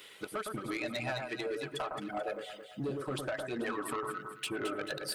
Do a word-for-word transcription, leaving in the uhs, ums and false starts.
the first movie, and they had videos of talking about it. Of course, back then they referred to it as